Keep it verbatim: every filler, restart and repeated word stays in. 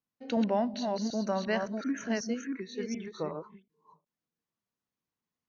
tombantes sont d'un vert plus foncé que celui du corps.